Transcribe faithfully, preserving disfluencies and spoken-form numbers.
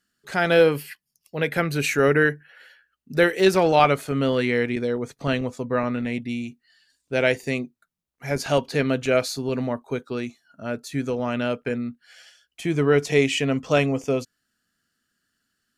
kind of, when it comes to Schroeder, there is a lot of familiarity there with playing with LeBron and A D that I think has helped him adjust a little more quickly uh, to the lineup and to the rotation and playing with those.